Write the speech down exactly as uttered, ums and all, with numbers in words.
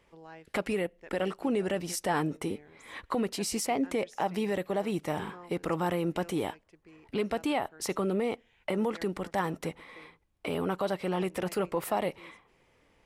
capire per alcuni brevi istanti come ci si sente a vivere quella vita e provare empatia. L'empatia, secondo me, è molto importante. È una cosa che la letteratura può fare